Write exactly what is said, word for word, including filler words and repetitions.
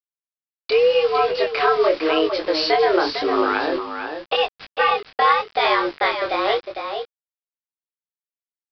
Do you want to come with me to the cinema tomorrow? It's Fred's birthday on Saturday.